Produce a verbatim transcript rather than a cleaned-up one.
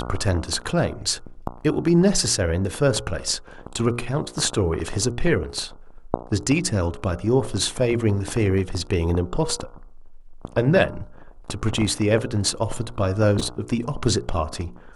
pretender's claims, it will be necessary in the first place to recount the story of his appearance, as detailed by the authors favouring the theory of his being an impostor, and then to produce the evidence offered by those of the opposite party